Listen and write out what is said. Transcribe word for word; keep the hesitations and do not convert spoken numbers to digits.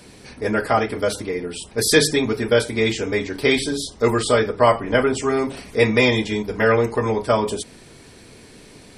and narcotic investigators, assisting with the investigation of major cases, oversight of the property and evidence room, and managing the Maryland Criminal Intelligence